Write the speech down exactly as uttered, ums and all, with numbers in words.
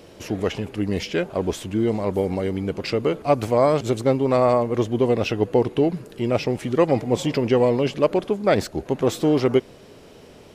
Są właśnie w Trójmieście, albo studiują, albo mają inne potrzeby, a dwa, ze względu na rozbudowę naszego portu i naszą feederową, pomocniczą działalność dla portu w Gdańsku. Po prostu, żeby